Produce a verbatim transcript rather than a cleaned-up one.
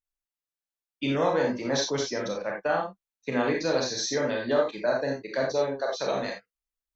I no havent-hi més qüestions a tractar, finalitza la sessió en el lloc i data indicats a l'encapçalament.